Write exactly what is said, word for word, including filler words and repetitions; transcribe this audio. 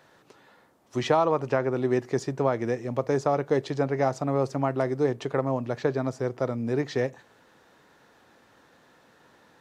ವಿಶಾಲವಾದ ಜಾಗದಲ್ಲಿ ವೇದಿಕೆ ಸಿದ್ಧವಾಗಿದೆ. ಎಂಬತ್ತೈದು ಸಾವಿರಕ್ಕೂ ಹೆಚ್ಚು ಜನರಿಗೆ ಆಸನ ವ್ಯವಸ್ಥೆ ಮಾಡಲಾಗಿದ್ದು ಹೆಚ್ಚು ಕಡಿಮೆ ಒಂದು ಲಕ್ಷ ಜನ ಸೇರ್ತಾರೆ ಅನ್ನೋ ನಿರೀಕ್ಷೆ.